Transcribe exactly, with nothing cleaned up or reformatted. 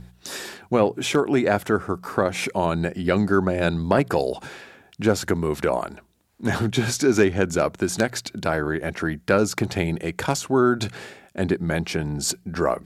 Well, shortly after her crush on younger man Michael, Jessica moved on. Now, just as a heads up, this next diary entry does contain a cuss word, and it mentions drugs.